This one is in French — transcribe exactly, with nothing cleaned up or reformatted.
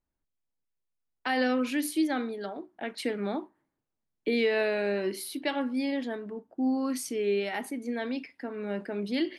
Alors, je suis à Milan actuellement et euh, super ville, j'aime beaucoup, c'est assez dynamique comme, comme ville